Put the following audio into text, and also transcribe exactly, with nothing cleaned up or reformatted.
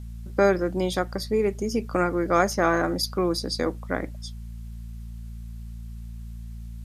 Pöördud nii Saakašvilit isikuna kui ka asjaajamist Gruusias ja Ukrainas.